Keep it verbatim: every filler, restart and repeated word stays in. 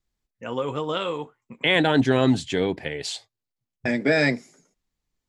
Hello, hello. And on drums, Joe Pace. Bang, bang.